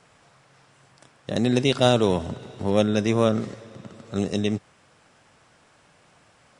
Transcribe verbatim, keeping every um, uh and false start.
يعني الذي قالوه هو الذي هو